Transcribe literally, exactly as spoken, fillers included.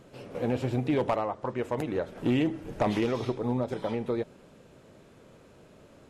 en ese sentido para las propias familias y también lo que supone un acercamiento de